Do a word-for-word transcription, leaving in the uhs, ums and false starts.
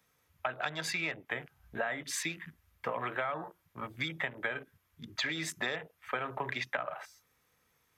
Al año siguiente, Leipzig, Torgau, Wittenberg y Dresde fueron conquistadas.